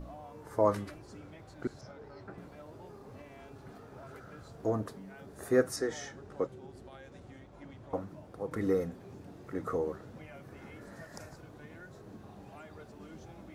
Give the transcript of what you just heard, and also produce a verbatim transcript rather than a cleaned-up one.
von rund vierzig Prozent vom Propylenglykol.